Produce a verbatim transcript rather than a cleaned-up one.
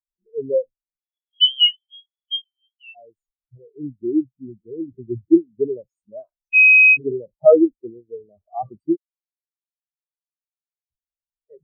and that has kind of engaged in the game because they didn't get enough snaps. They didn't get enough targets, they didn't get enough opportunities. And